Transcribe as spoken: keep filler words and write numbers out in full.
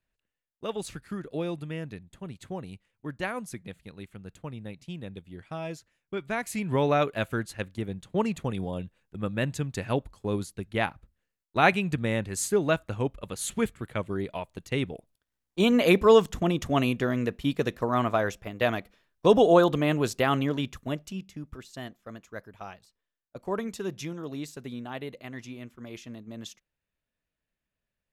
Levels for crude oil demand in twenty twenty were down significantly from the twenty nineteen end-of-year highs, but vaccine rollout efforts have given twenty twenty-one the momentum to help close the gap. Lagging demand has still left the hope of a swift recovery off the table. In April of twenty twenty, during the peak of the coronavirus pandemic, global oil demand was down nearly twenty-two percent from its record highs. According to the June release of the United Energy Information Administration,